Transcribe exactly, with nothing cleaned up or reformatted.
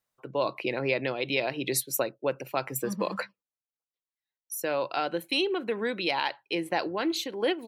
the book. You know, he had no idea. He just was like, what the fuck is this mm-hmm. book? So uh, the theme of the Rubaiyat is that one should live